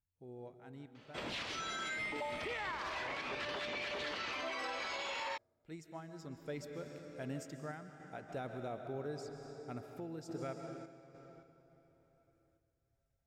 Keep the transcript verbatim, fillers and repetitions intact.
or an even better. Please find us on Facebook and Instagram at Dab Without Borders, and a full list of ep-